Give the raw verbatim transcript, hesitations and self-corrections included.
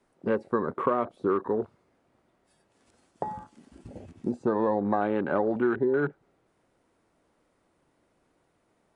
That's from a crop circle. This is a little Mayan elder here.